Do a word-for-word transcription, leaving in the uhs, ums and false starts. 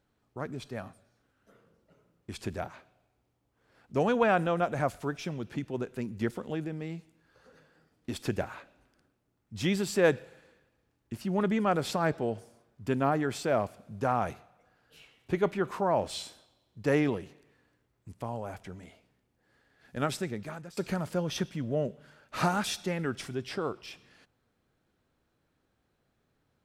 write this down, is to die. The only way I know not to have friction with people that think differently than me is to die. Jesus said, if you want to be my disciple, deny yourself, die. Pick up your cross daily and follow after me. And I was thinking, God, that's the kind of fellowship you want. High standards for the church.